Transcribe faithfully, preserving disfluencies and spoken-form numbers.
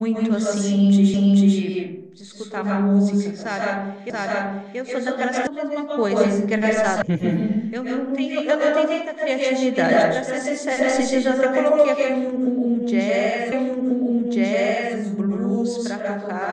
muito assim de, de, de escutar música, sabe? sabe? Eu sou daquelas que é a mesma coisa, engraçado. Eu não tenho, eu não tenho muita criatividade. Para ser sincera, esses dias eu até coloquei aqui um, um jazz, um, um jazz, um blues para tocar.